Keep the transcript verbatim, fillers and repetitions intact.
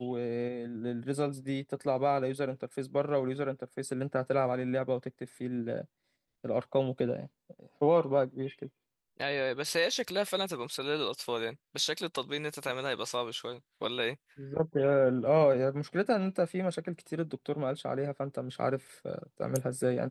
والريزلتس دي تطلع بقى على يوزر انترفيس بره، واليوزر انترفيس اللي انت هتلعب عليه اللعبة وتكتب فيه ال- الارقام وكده يعني. حوار بقى كبير كده. ايوه أيوة. بس هي شكلها فعلا هتبقى مسلية للاطفال يعني، بس شكل التطبيق ان انت تعملها هيبقى صعب شويه ولا ايه؟ بالظبط. هي ال- اه هي مشكلتها ان انت في مشاكل كتير الدكتور ما قالش عليها، فانت مش عارف آه، تعملها ازاي يعني.